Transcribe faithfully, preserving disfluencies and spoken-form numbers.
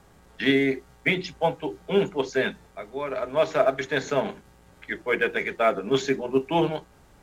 de vinte vírgula um por cento. Agora, a nossa abstenção, que foi detectada no segundo turno,